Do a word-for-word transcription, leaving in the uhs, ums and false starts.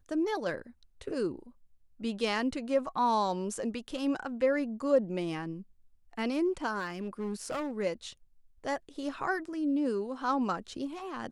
The miller, too, began to give alms and became a very good man, and in time grew so rich that he hardly knew how much he had.